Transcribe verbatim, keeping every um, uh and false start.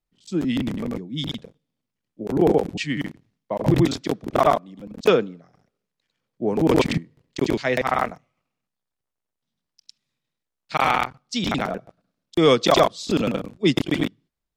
是以你们有益的。我若不去，保惠师就不到你们这里来；我若去，就差他来。他既来了，就要叫世人为罪，